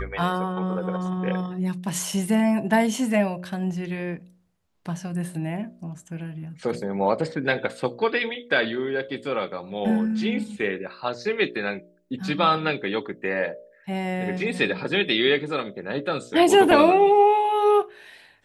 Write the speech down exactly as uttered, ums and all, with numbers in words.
有名なんですよ、ポートダグラスって。ああ、やっぱ自然、大自然を感じる場所ですね、オーストラリアって。そうですね。もう私なんかそこで見た夕焼け空がうーもう人ん。生で初めてなんか一番なんか良くて、へなんか人生で初え。めて夕焼け空見て泣いたんですよ、え、ちょっと、男なのに。おー、